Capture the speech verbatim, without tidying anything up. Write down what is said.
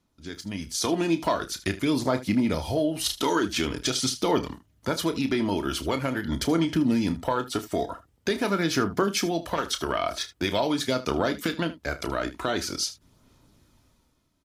Just need so many parts, it feels like you need a whole storage unit just to store them. That's what eBay Motors' one hundred twenty-two million parts are for. Think of it as your virtual parts garage. They've always got the right fitment at the right prices.